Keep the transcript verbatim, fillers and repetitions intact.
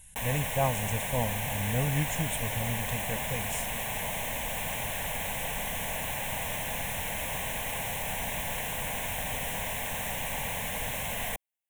Many thousands had fallen, and no new troops were coming to take their place.